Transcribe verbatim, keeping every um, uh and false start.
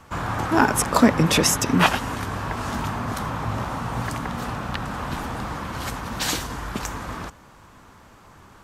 That's quite interesting.